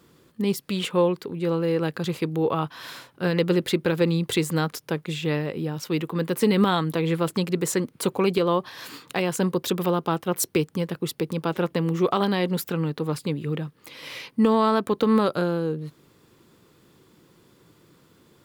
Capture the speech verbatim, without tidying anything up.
Nejspíš hold udělali lékaři chybu a nebyli připravení přiznat, takže já svoji dokumentaci nemám. Takže vlastně, kdyby se cokoliv dělo a já jsem potřebovala pátrat zpětně, tak už zpětně pátrat nemůžu, ale na jednu stranu je to vlastně výhoda. No ale potom